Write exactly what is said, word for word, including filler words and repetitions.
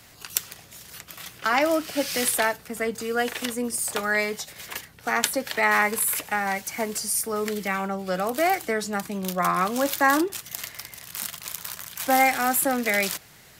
I will kit this up because I do like using storage. Plastic bags uh, tend to slow me down a little bit. There's nothing wrong with them, but I also am very